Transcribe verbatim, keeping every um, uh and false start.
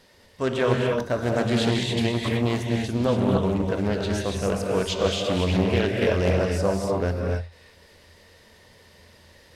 Podział oktawy na dziesięć dźwięków nie jest niczym nowym, bo w internecie są całe społeczności, może niewielkie, ale jednak są, które